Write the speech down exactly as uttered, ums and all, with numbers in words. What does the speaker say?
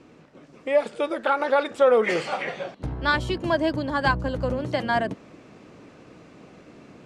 मी असतो तर कानाखाली चढवली. नाशिकमध्ये गुन्हा दाखल करून त्यांना